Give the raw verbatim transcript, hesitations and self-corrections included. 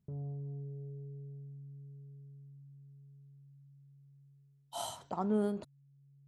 나는